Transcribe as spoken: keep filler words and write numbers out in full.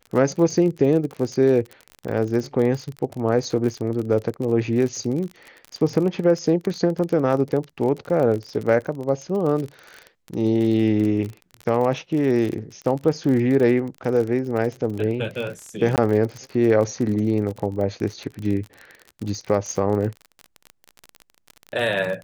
Por mais que você entenda, que você é, às vezes conheça um pouco mais sobre esse mundo da tecnologia, sim, se você não tiver cem por cento antenado o tempo todo, cara, você vai acabar vacilando. E então eu acho que estão para surgir aí cada vez mais também Sim. ferramentas que auxiliem no combate desse tipo de, de situação, né? É,